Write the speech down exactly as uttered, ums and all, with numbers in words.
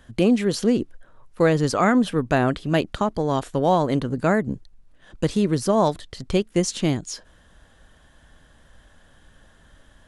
Dangerous leap, for as his arms were bound he might topple off the wall into the garden. But he resolved to take this chance.